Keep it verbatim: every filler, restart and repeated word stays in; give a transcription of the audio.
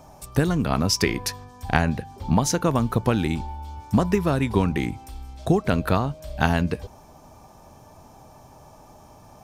Telangana State, and Masakavankapalli, Maddivari Gondi, Kotanka and